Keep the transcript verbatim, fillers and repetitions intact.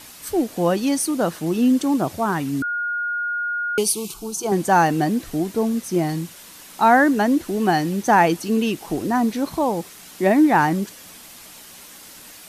复活耶稣的福音中的话语。耶稣出现在门徒中间，而门徒们在经历苦难之后，仍然